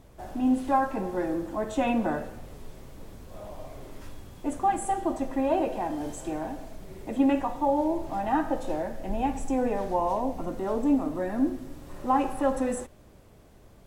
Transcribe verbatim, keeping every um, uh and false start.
means darkened room or chamber. It's quite simple to create a camera obscura. If you make a hole or an aperture in the exterior wall of a building or room, light filters